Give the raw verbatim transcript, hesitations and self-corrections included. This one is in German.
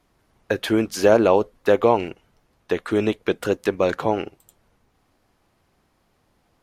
Ertönt sehr laut der Gong, der König betritt den Balkon.